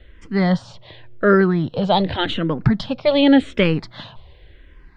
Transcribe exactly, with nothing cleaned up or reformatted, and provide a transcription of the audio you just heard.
this early is unconscionable, particularly in a state